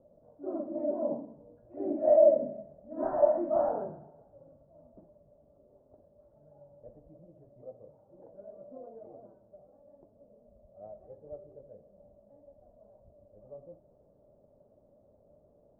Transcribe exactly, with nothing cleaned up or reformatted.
Это вас не касается. Это вам тут?